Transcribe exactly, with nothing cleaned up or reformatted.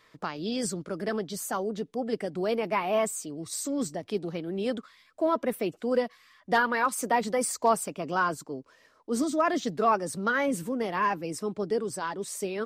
No país, um programa de saúde pública do N H S, o SUS daqui do Reino Unido, com a prefeitura da maior cidade da Escócia, que é Glasgow. Os usuários de drogas mais vulneráveis vão poder usar o centro